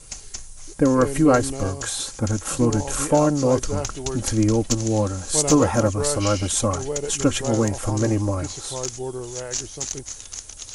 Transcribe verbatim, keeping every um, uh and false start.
There were a few icebergs that had floated far northward into the open water, still ahead of us on either side, stretching away for many miles.